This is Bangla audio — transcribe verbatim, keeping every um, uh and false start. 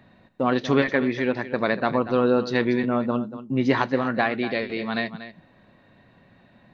তোমার যে ছবি আঁকার বিষয়টা থাকতে পারে, তারপর ধরো যে হচ্ছে বিভিন্ন যেমন নিজে হাতে বানানো ডায়েরি টায়েরি মানে